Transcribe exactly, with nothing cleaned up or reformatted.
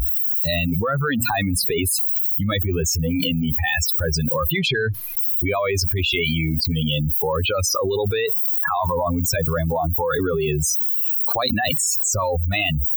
And wherever in time and space you might be listening in the past, present, or future, we always appreciate you tuning in for just a little bit, however long we decide to ramble on for. It really is quite nice. So, man,